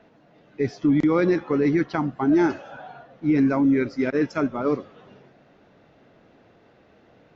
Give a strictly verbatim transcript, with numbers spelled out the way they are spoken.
Estudió en el Colegio Champagnat y en la Universidad de El Salvador.